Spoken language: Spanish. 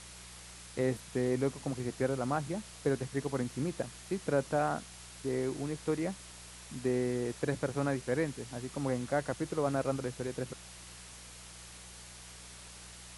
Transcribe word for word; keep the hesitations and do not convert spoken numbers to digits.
Este, luego como que se pierde la magia, pero te explico por encimita, ¿sí? Trata de una historia de tres personas diferentes, así como que en cada capítulo va narrando la historia de tres personas